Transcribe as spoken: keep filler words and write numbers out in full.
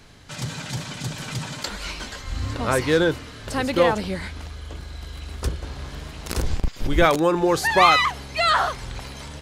Okay. I get it. Time Let's to get go. out of here. We got one more spot.